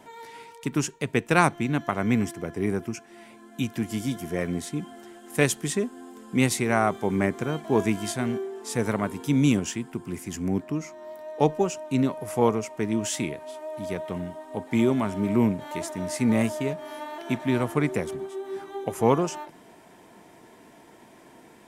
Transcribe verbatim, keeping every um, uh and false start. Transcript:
και τους επετράπει να παραμείνουν στην πατρίδα τους, η τουρκική κυβέρνηση θέσπισε μια σειρά από μέτρα που οδήγησαν σε δραματική μείωση του πληθυσμού τους, όπως είναι ο φόρος περιουσίας, για τον οποίο μας μιλούν και στην συνέχεια οι πληροφορητές μας. Ο φόρος